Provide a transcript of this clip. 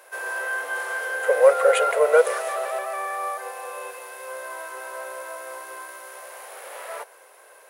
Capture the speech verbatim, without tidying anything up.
from one person to another.